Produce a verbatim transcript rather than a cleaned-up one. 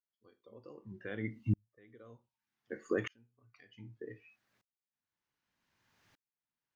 with total integ integral reflection for catching fish.